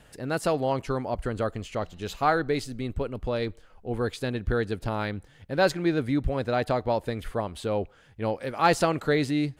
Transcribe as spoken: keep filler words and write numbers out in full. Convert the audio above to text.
And that's how long-term uptrends are constructed. Just higher bases being put into play over extended periods of time. And that's going to be the viewpoint that I talk about things from. So, you know, if I sound crazy,